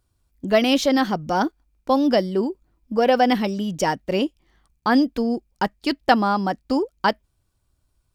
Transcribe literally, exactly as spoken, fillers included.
ಗಣೇಶನ ಹಬ್ಬ, ಪೊಂಗಲ್ಲು, ಗೊರವನಹಳ್ಳಿ ಜಾತ್ರೆ ಅಂತೂ ಅತ್ಯುತ್ತಮ ಮತ್ತು